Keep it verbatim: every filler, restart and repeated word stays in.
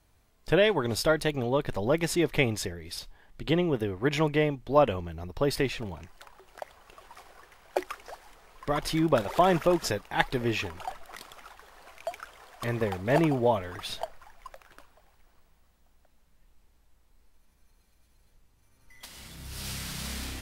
Today we're going to start taking a look at the Legacy of Kain series, beginning with the original game Blood Omen on the PlayStation one. Brought to you by the fine folks at Activision and their many waters.